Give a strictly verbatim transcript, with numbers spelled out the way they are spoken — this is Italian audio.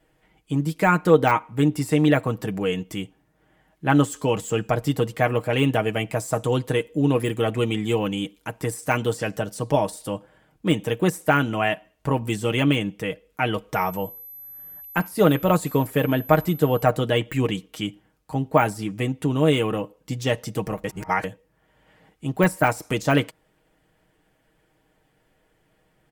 indicato da ventiseimila contribuenti. L'anno scorso il partito di Carlo Calenda aveva incassato oltre uno virgola due milioni, attestandosi al terzo posto, mentre quest'anno è provvisoriamente all'ottavo. Azione però si conferma il partito votato dai più ricchi, con quasi ventuno euro di gettito pro capite. In questa speciale